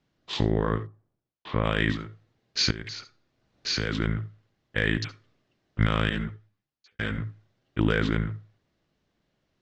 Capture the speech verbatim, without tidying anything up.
four, five, six, seven, eight, nine, ten, eleven.